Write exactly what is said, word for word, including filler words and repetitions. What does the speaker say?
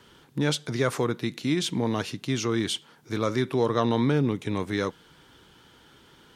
μιας διαφορετικής μοναχικής ζωής, δηλαδή του οργανωμένου κοινοβιακού.